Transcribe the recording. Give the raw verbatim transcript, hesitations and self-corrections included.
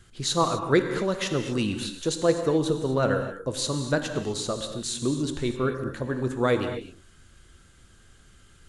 He saw a great collection of leaves, just like those of the letter, of some vegetable substance, smooth as paper and covered with writing.